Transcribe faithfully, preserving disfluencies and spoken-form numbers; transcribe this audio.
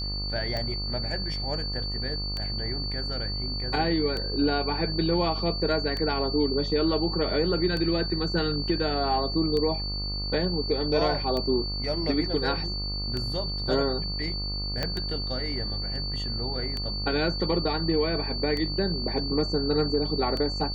فيعني ما بحبش حوار الترتيبات، احنا يوم كذا رايحين كذا. ايوه، لا بحب اللي هو خبط رزع كده على طول، ماشي يلا بكره، يلا بينا دلوقتي مثلا كده على طول نروح، فاهم، وتقوم رايح اه على طول. يلا دي بينا بتكون فاهم. احسن. بالظبط، فانا اه بحب ايه، بحب التلقائيه، ما بحبش اللي هو ايه طب. انا يا اسطى برضه عندي هوايه بحبها جدا، بحب مثلا ان انا انزل اخد العربيه الساعه